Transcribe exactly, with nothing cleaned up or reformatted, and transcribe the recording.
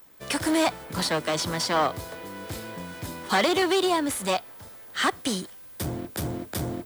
いっきょくめご紹介しましょう。ファレル・ウィリアムスでハッピー。